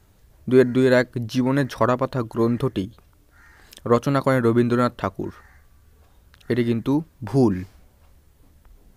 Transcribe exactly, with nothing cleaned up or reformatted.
দুয়ের দুয়ের এক জীবনের ঝরাপাতা গ্রন্থটি রচনা করেন রবীন্দ্রনাথ ঠাকুর। এটি কিন্তু ভুল।